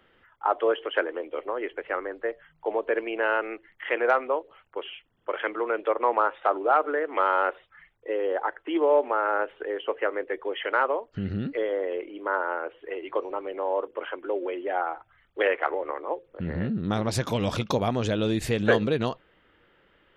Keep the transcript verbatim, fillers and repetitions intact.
a todos estos elementos, ¿no? Y especialmente cómo terminan generando, pues, por ejemplo, un entorno más saludable, más eh, activo, más eh, socialmente cohesionado uh-huh. eh, y más eh, y con una menor, por ejemplo, huella huella de carbono, ¿no? Uh-huh. Eh, más más ecológico, vamos, ya lo dice el nombre, sí. ¿no?